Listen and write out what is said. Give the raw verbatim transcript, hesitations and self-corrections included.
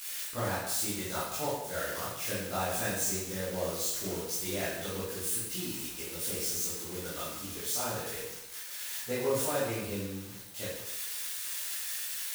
Perhaps he did not talk very much, and I fancied there was, towards the end, a look of fatigue in the faces of the women on either side of him. They were finding him tepid.